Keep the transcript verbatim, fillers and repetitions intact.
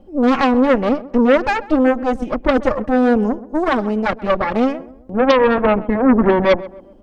ငါအောင်မြို့နယ်အမျိုးသားဒီမိုကရေစီအဖွဲ့ချုပ်အတွင်းရေးမှူးဦးအောင်ဝင်းကပြောပါတယ်။ဒီလိုမျိုးကပြည်ဥပဒေနဲ့